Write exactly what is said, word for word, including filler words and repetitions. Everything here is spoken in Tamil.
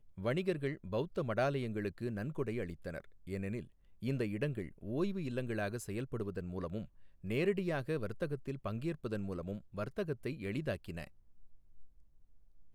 வணிகர்கள் பௌத்த மடாலயங்களுக்கு நன்கொடை அளித்தனர், ஏனெனில் இந்த இடங்கள் ஓய்வு இல்லங்களாக செயல்படுவதன் மூலமும் நேரடியாக வர்த்தகத்தில் பங்கேற்பதன் மூலமும் வர்த்தகத்தை எளிதாக்கின.